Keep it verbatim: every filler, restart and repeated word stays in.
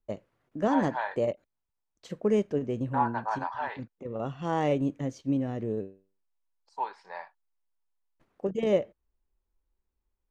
えガーナっはいはい。てチョコレートで日ガーナ、ガーナ、本人にはい。とっては、はい、に馴染みのある。そうですね。ここで、